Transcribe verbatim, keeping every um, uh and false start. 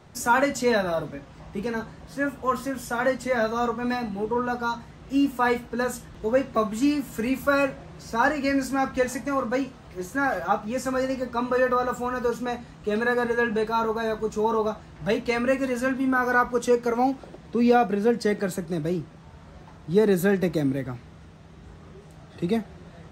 साढ़े छह हजार रुपए, ठीक है ना, सिर्फ और सिर्फ साढ़े छह हजार रुपए में मोटोरोला का ई फाइव प्लस। तो भाई पबजी, फ्री फायर, सारे गेम्स में आप खेल सकते हैं। और भाई इसना आप ये समझ रहे कि कम बजट वाला फोन है तो उसमें कैमरे का रिजल्ट बेकार होगा या कुछ और होगा। भाई कैमरे के रिजल्ट भी मैं अगर आपको चेक करवाऊं तो ये आप रिजल्ट चेक कर सकते हैं। भाई ये रिजल्ट है कैमरे का, ठीक है।